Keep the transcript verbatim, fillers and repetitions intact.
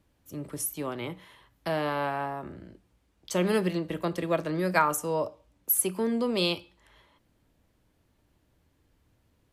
in questione, eh, cioè almeno per, per quanto riguarda il mio caso, secondo me